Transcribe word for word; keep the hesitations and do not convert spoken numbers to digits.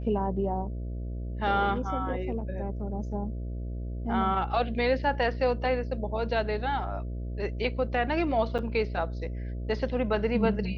खिला दिया। तो हाँ ये सब हाँ, ये अच्छा तो लगता है। है थोड़ा सा, है ना। हाँ, और मेरे साथ ऐसे होता है जैसे बहुत ज्यादा ना, एक होता है ना कि मौसम के हिसाब से, जैसे थोड़ी बदरी बदरी हम्म।